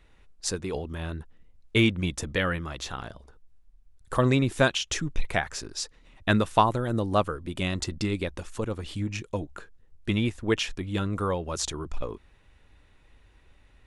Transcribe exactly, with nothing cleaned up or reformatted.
said the old man. "Aid me to bury my child." Carlini fetched two pickaxes, and the father and the lover began to dig at the foot of a huge oak, beneath which the young girl was to repose.